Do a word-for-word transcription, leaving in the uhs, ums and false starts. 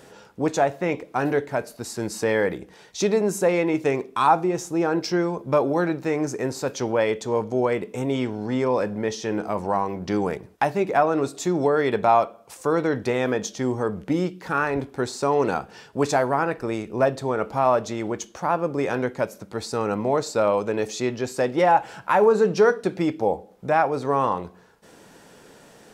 which I think undercuts the sincerity. She didn't say anything obviously untrue, but worded things in such a way to avoid any real admission of wrongdoing. I think Ellen was too worried about further damage to her be kind persona, which ironically led to an apology which probably undercuts the persona more so than if she had just said, yeah, I was a jerk to people. That was wrong.